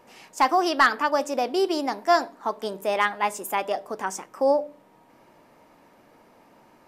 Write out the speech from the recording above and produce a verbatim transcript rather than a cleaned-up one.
社区希望透过这个美味软卷，让更多人来熟悉到骨头社区。